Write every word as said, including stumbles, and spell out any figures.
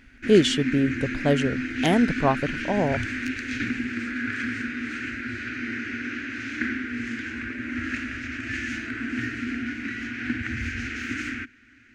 His should be the pleasure and the profit of all.